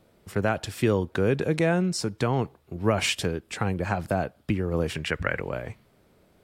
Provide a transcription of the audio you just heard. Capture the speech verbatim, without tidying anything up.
for that to feel good again. So don't rush to trying to have that be your relationship right away.